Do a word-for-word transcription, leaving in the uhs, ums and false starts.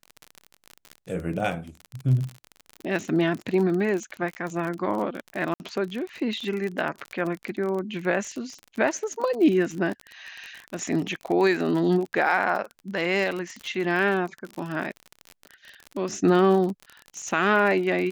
É verdade. Essa minha prima mesmo, que vai casar agora, ela é uma pessoa difícil de lidar, porque ela criou diversos diversas manias, né, assim, de coisa num lugar dela e se tirar, fica com raiva. Ou senão sai, aí